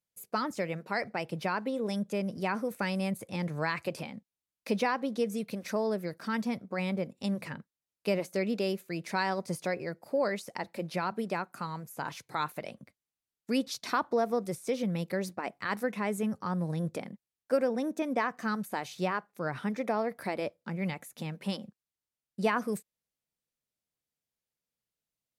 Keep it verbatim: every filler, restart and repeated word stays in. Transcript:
Sponsored in part by Kajabi, LinkedIn, Yahoo Finance, and Rakuten. Kajabi gives you control of your content, brand, and income. Get a thirty-day free trial to start your course at kajabi.com slash profiting. Reach top-level decision makers by advertising on LinkedIn. Go to linkedin.com slash yap for a one hundred dollars credit on your next campaign. Yahoo